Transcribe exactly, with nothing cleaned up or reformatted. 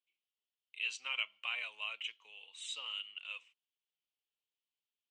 is not a biological son of